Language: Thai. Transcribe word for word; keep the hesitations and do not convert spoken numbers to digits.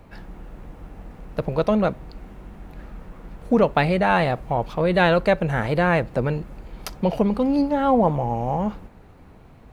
แต่ผมก็ต้องแบบพูดออกไปให้ได้อะปลอบเขาให้ได้แล้วแก้ปัญหาให้ได้แต่มันบางคนมันก็งี่เง่าอ่ะหมอ